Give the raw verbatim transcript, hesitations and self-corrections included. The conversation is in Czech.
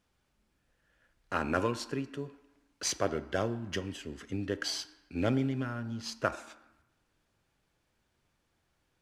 A na Wall Streetu spadl Dow Jonesův index na minimální stav.